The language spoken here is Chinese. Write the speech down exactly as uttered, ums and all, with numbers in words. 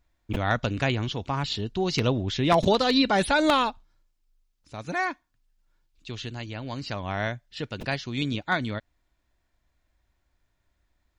女儿本该阳寿八十，多写了五十，要活到一百三了。啥子呢？就是那阎王小儿是本该属于你二女儿。